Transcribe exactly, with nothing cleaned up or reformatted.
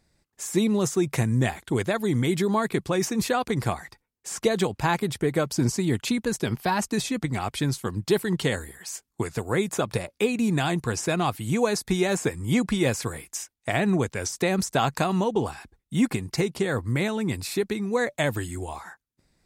Seamlessly connect with every major marketplace and shopping cart. Schedule package pickups and see your cheapest and fastest shipping options from different carriers, with rates up to eighty-nine percent off U S P S and U P S rates. And with the Stamps dot com mobile app, you can take care of mailing and shipping wherever you are.